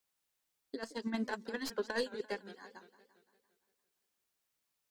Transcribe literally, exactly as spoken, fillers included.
La segmentación es total y determinada.